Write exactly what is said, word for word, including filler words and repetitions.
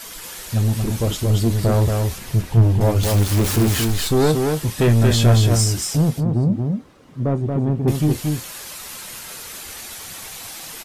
É uma proposta musical com vozes de Beatriz Pessoa. O tema chama-se basicamente aqui.